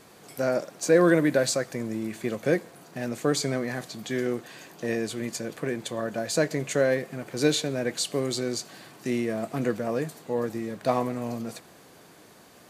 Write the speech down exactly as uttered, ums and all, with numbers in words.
The, today we're going to be dissecting the fetal pig, and the first thing that we have to do is we need to put it into our dissecting tray in a position that exposes the uh, underbelly, or the abdominal and the th